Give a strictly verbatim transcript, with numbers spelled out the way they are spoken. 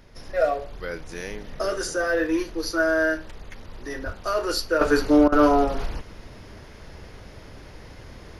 Brother James. Other side of the equal sign, then the other stuff is going on